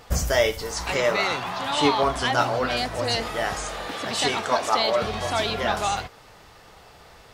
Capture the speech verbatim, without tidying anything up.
Stage is Kira. You know she what? wanted I'm that all important, yes. To, to and she got that all important, yes.